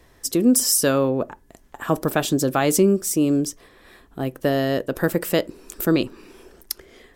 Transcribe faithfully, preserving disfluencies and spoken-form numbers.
students. So health professions advising seems like the, the perfect fit for me.